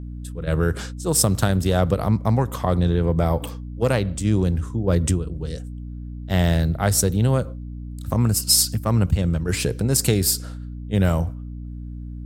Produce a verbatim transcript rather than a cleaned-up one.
whatever. Still sometimes, yeah, but I'm I'm more cognitive about what I do and who I do it with. And I said, you know what? If I'm gonna if I'm gonna pay a membership, in this case, you know,